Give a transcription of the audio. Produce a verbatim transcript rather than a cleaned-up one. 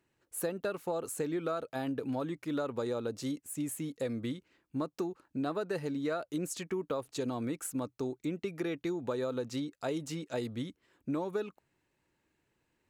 centre for cellular and molecular biology CCMB ಮತ್ತು ನವದೆಹಲಿಯ institute of genomics ಮತ್ತು integrative biology IGIB novel